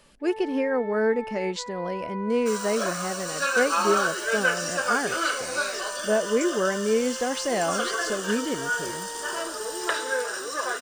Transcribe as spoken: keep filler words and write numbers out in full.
We could hear a word occasionally and knew they were having a great deal of fun at our expense. But we were amused ourselves, so we didn't care.